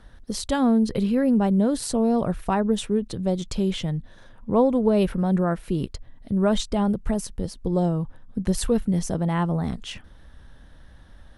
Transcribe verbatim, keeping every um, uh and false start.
The stones, adhering by no soil or fibrous roots of vegetation, rolled away from under our feet and rushed down the precipice below with the swiftness of an avalanche.